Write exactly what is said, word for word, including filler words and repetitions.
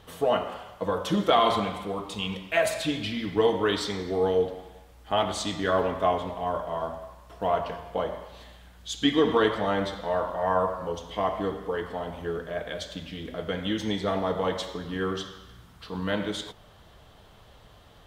front of our two thousand fourteen S T G Road Racing World Honda C B R one thousand R R project bike. Spiegler brake lines are our most popular brake line here at S T G. I've been using these on my bikes for years. Tremendous